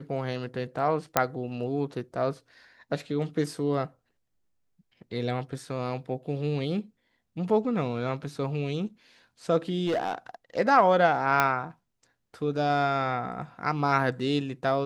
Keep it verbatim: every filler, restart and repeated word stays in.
com o Hamilton e tal, pagou multa e tal. Acho que uma pessoa, ele é uma pessoa um pouco ruim. Um pouco não, ele é uma pessoa ruim. Só que ah, é da hora a toda a marra dele e tal.